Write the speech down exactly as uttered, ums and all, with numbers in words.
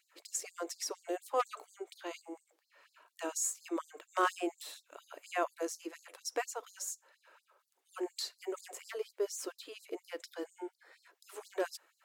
dass jemand sich so in den Vordergrund drängt, dass jemand meint, er oder sie wäre etwas Besseres. Und wenn du ganz ehrlich bist, so tief in dir drin, bewunderst